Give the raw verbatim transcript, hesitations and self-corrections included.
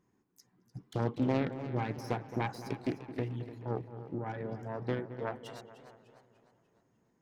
A toddler rides a plastic vehicle while another watches.